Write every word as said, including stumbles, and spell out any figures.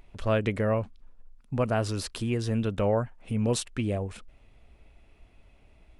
replied the girl, but as his key is in the door, he must be out.